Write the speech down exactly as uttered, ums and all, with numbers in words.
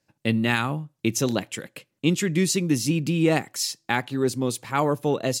And now, it's electric. Introducing the Z D X, Acura's most powerful S